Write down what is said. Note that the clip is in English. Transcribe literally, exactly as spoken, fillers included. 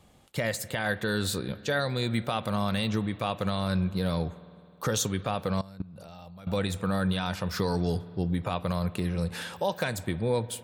cast of characters. You know, Jeremy will be popping on, Angel will be popping on, you know, Chris will be popping on. Uh, my buddies Bernard and Yash, I'm sure, will will be popping on occasionally. All kinds of people. We'll